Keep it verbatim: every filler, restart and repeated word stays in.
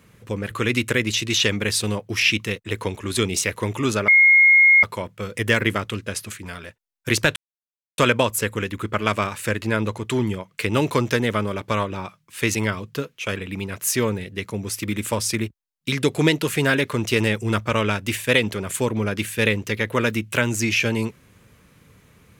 Mercoledì tredici dicembre sono uscite le conclusioni, si è conclusa la COP ed è arrivato il testo finale. Rispetto alle bozze, quelle di cui parlava Ferdinando Cotugno, che non contenevano la parola phasing out, cioè l'eliminazione dei combustibili fossili, il documento finale contiene una parola differente, una formula differente, che è quella di transitioning